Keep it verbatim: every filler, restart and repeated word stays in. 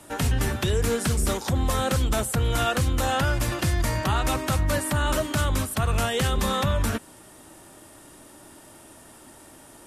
бір өзіңсің құмарымда сыңарымда, тағат таппай сағынамын сарғаямын.